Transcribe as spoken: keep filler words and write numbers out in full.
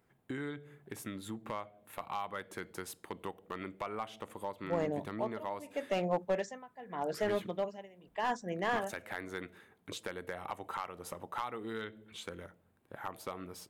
Öl ist ein super verarbeitetes Produkt. Man nimmt Ballaststoffe raus, man nimmt Bueno, Vitamine otro raus. hobby que tengo, pero ese es más calmado. Ese Für no, mich no tengo que salir de mi casa ni macht es nada. halt keinen Sinn, anstelle der Avocado das Avocadoöl, anstelle der Hanfsamen das